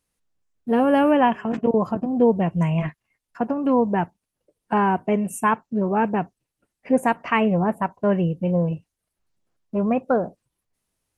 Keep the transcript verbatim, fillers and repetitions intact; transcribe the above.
แล้วแล้วเวลาเขาดูเขาต้องดูแบบไหนอ่ะเขาต้องดูแบบอ่าเป็นซับหรือว่าแบบคือซับไทยหรือว่าซับเกาหลีไปเลยหรือไม่เปิด